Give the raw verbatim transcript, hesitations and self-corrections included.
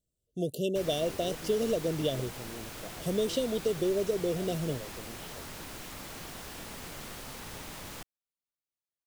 मूंखे हिन ॻाल्हि तां चिढ़ लॻंदी आहे। हमेशह मूं ते बेवजह ॾोह न हणो।